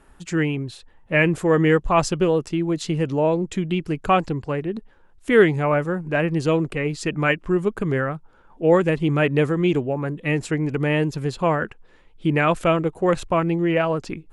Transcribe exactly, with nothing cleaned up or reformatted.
dreams, and for a mere possibility which he had long too deeply contemplated, fearing, however, that in his own case it might prove a chimera, or that he might never meet a woman answering the demands of his heart, he now found a corresponding reality,